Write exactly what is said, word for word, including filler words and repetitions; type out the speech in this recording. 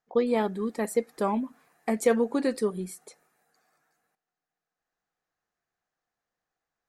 bruyère d'août à septembre attire beaucoup de touristes.